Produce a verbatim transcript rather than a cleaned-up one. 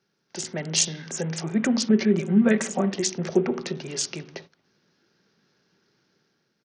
des Menschen sind Verhütungsmittel die umweltfreundlichsten Produkte, die es gibt.